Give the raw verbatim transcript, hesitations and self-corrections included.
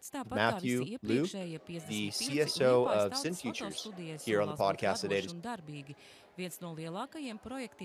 Matthew Liu, the C S O of SynFutures, here on the podcast today.